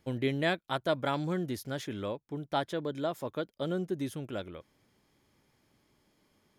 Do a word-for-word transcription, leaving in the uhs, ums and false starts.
कौंडिण्याक आतां ब्राह्मण दिसनाशिल्लो पूण ताच्या बदला फकत अनंत दिसूंक लागलो.